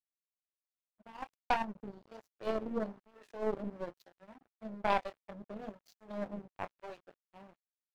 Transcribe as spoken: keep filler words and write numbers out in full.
Max Panty is fairly unusual in Virginia in that it contains no incorporated land.